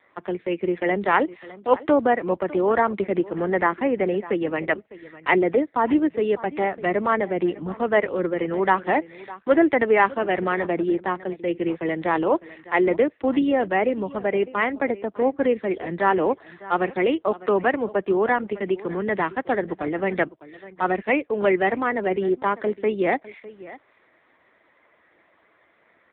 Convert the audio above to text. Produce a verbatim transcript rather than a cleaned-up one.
தாக்கல் செய்கிறீர்கள் என்றால் அக்டோபர் முப்பத்தி ஓராம் தேதிக்கு முன்னதாக இதனை செய்ய வேண்டும். அல்லது பதிவு செய்யப்பட்ட வருமான வரி முகவர் ஒருவரின் ஊடாக முதல் தடவையாக வருமான வரியை தாக்கல் செய்கிறீர்கள் என்றாலோ அல்லது புதிய வரி முகவரை பயன்படுத்த போகிறீர்கள் என்றாலோ அவர்களை அக்டோபர் முப்பத்தி ஓராம் தேதிக்கு முன்னதாக தொடர்பு கொள்ள வேண்டும். அவர்கள் உங்கள் வருமான வரியை தாக்கல் செய்ய